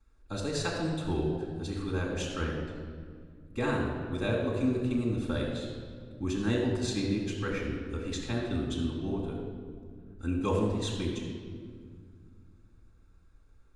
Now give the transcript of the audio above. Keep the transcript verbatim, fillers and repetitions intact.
As they sat and talked as if without restraint, Gan, without looking the king in the face, was enabled to see the expression of his countenance in the water, and governed his speech.